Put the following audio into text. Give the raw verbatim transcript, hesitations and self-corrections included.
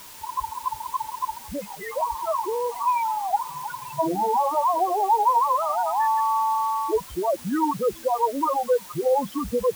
Looks like you just got a little bit closer to the